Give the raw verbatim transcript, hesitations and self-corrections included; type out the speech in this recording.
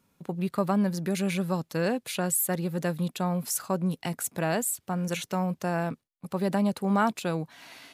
opublikowany w zbiorze Żywoty przez serię wydawniczą Wschodni Ekspres. Pan zresztą te opowiadania tłumaczył